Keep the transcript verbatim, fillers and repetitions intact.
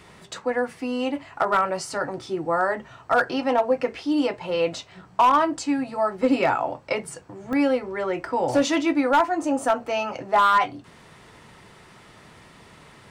Twitter feed around a certain keyword, or even a Wikipedia page onto your video. It's really, really cool. So should you be referencing something that